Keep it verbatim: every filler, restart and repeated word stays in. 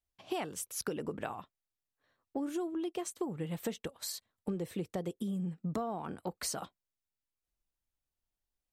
helst skulle gå bra. Och roligast vore det förstås om det flyttade in barn också.